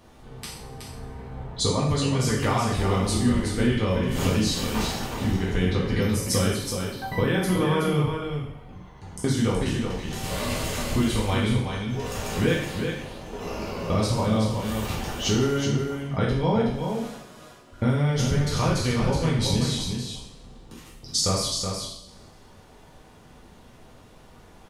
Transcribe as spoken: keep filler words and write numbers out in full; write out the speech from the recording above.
So am Anfang ging das ja gar nicht, weil man so übel gefällt hat, oder ich übel gefällt habe die ganze Zeit. Aber jetzt mittlerweile ist wieder okay. Würde ich mal meinen. Weg, weg. Da ist noch einer. Schön. Schön. Itemraum. Äh, Spektraltrainer braucht man eigentlich nicht. Was ist das? Was ist das?